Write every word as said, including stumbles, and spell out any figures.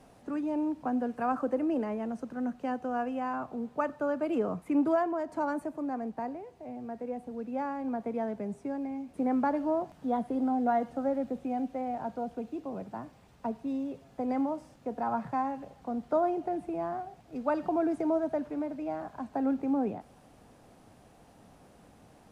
Construyen cuando el trabajo termina, ya a nosotros nos queda todavía un cuarto de periodo. Sin duda hemos hecho avances fundamentales en materia de seguridad, en materia de pensiones. Sin embargo, y así nos lo ha hecho ver el presidente a todo su equipo, ¿verdad? Aquí tenemos que trabajar con toda intensidad, igual como lo hicimos desde el primer día hasta el último día.